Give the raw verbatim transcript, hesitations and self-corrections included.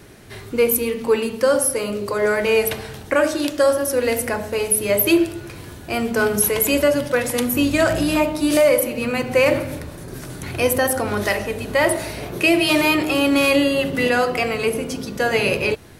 de circulitos en colores rojitos, azules, cafés y así. Entonces sí está súper sencillo, y aquí le decidí meter estas como tarjetitas que vienen en el blog, en el ese chiquito de el